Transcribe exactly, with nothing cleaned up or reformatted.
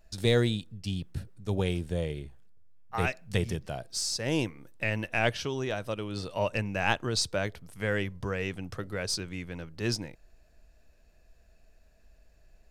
It's very deep the way they they, I, they did that. Same. And actually, I thought it was, all, in that respect, very brave and progressive even of Disney.